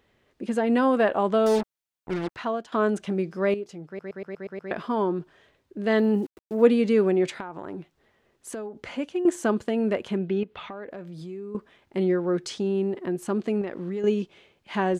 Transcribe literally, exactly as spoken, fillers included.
Because I know that although, you know, Pelotons can be great and great, great, great, great, great, great at home, then what do you do when you're traveling? So picking something that can be part of you and your routine and something that really has